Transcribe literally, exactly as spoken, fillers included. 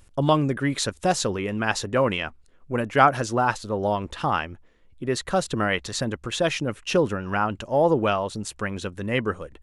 Among the Greeks of Thessaly and Macedonia, when a drought has lasted a long time, it is customary to send a procession of children round to all the wells and springs of the neighborhood,